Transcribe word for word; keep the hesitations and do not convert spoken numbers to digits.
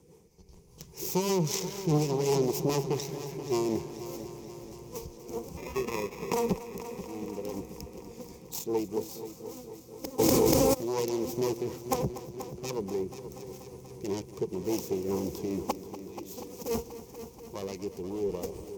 So, we are on the smokers and sleeveless. Right on the smoker. Probably gonna have to put my beef feeder on too while I get the wood off.